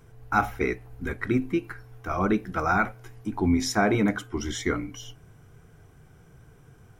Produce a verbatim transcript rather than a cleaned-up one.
Ha fet de crític, teòric de l'art i comissari en exposicions.